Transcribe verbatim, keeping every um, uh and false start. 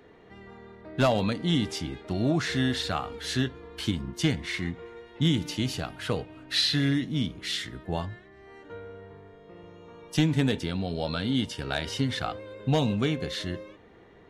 让我们一起读诗、赏诗、品鉴诗，一起享受诗意时光。今天的节目，我们一起来欣赏孟薇的诗《